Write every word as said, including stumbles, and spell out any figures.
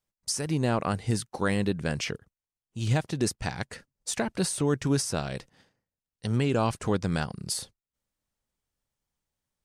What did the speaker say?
setting out on his grand adventure. He hefted his pack, strapped a sword to his side, and made off toward the mountains.